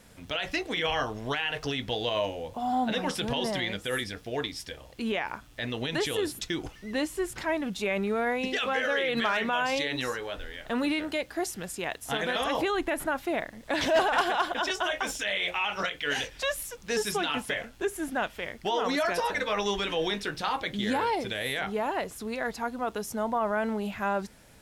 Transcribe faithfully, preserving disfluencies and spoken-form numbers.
But I think we are radically below. Oh I think we're supposed goodness. to be in the thirties or forties still. Yeah. And the wind this chill is, is two. This is kind of January yeah, weather very, in very my mind. January weather, yeah. And we didn't sure. get Christmas yet, so I, I feel like that's not fair. Just like to say on record, just this just is like not fair. Say, this is not fair. Come well, on, we are talking say. about a little bit of a winter topic here yes, today. Yeah. Yes, we are talking about the Snowball Run. We have